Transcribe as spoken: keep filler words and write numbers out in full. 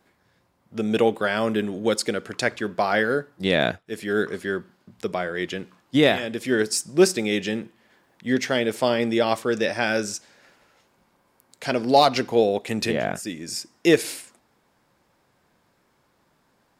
the middle ground and what's going to protect your buyer. Yeah. If you're if you're the buyer agent. Yeah. And if you're a listing agent, you're trying to find the offer that has kind of logical contingencies. Yeah. If